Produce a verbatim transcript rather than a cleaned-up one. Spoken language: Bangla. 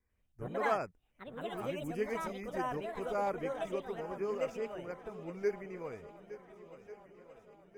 ধন্যবাদ। আমি বুঝে গেছি যে দক্ষতা আর ব্যক্তিগত মনোযোগ আসে কোন একটা মূল্যের বিনিময়ে।